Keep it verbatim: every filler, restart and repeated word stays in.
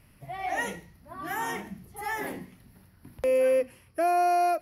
eight, nine, ten.